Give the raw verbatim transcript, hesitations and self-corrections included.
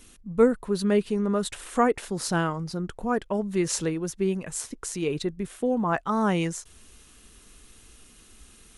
Burke was making the most frightful sounds and quite obviously was being asphyxiated before my eyes.